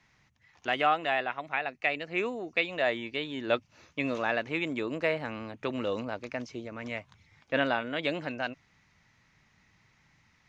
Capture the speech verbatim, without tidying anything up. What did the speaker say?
Là do vấn đề là không phải là cây nó thiếu cái vấn đề gì cái gì lực, nhưng ngược lại là thiếu dinh dưỡng cái thằng trung lượng là cái canxi và magie, cho nên là nó vẫn hình thành